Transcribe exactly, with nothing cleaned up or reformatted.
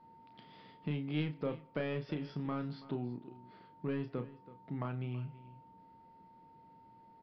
He gave the pair six months to raise the money.